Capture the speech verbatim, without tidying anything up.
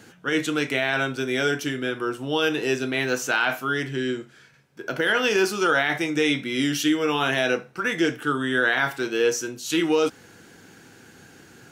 Rachel McAdams and the other two members. One is Amanda Seyfried, who apparently this was her acting debut. She went on and had a pretty good career after this, and she was